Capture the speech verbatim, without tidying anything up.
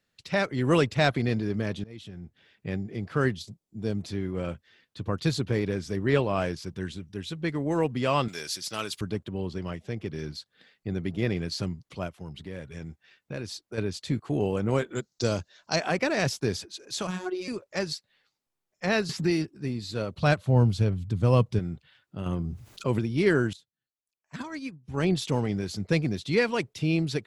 tap, you're really tapping into the imagination and encourage them to uh, to participate as they realize that there's a, there's a bigger world beyond this. It's not as predictable as they might think it is in the beginning, as some platforms get, and that is that is too cool. And what uh, I, I got to ask this: so how do you, as as the these uh, platforms have developed and um, over the years, how are you brainstorming this and thinking this? Do you have like teams that